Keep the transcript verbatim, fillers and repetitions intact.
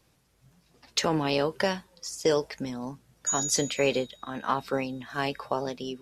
Tomioka Silk Mill concentrated on offering high quality